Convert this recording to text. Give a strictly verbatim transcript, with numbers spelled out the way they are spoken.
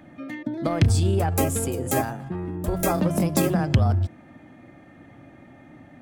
Bom dia, princesa, por favor, sente na Glock.